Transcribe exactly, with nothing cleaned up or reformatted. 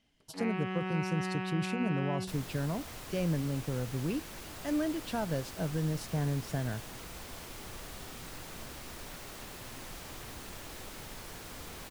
of the Brookings Institution and the Wall Street Journal, Damon Linker of the Week, and Linda Chavez of the Niskanen Center.